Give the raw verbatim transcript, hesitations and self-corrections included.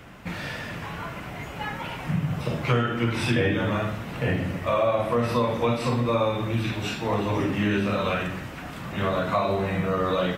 Kurt, good to see you again, man. Hey. Uh, first off, what's some of the musical scores over the years that, like, you know, like Halloween or like